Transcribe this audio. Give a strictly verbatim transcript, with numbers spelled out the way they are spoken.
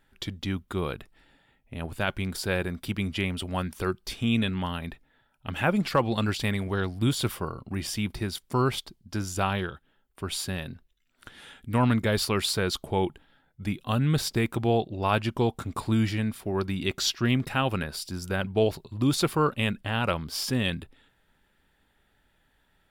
to do good. And with that being said, and keeping James one thirteen in mind, I'm having trouble understanding where Lucifer received his first desire for sin. Norman Geisler says, quote, "The unmistakable logical conclusion for the extreme Calvinist is that both Lucifer and Adam sinned